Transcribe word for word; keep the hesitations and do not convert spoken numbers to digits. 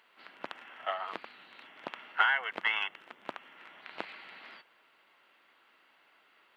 Uh, I would be